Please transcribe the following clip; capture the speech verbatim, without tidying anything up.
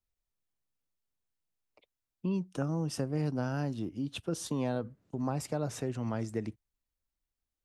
Então, isso é verdade. E tipo assim, ela, por mais que elas sejam mais delicadas,